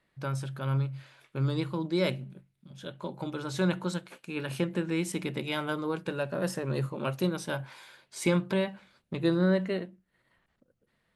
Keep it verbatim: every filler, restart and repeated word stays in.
tan cercano a mí. Pero me dijo un día, o sea, co- conversaciones, cosas que, que la gente te dice que te quedan dando vueltas en la cabeza. Y me dijo, Martín, o sea, siempre me quedé de que